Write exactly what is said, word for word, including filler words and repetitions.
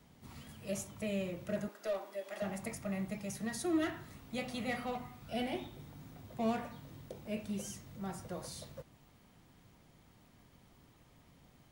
este producto, perdón, este exponente que es una suma, y aquí dejo n por x más dos.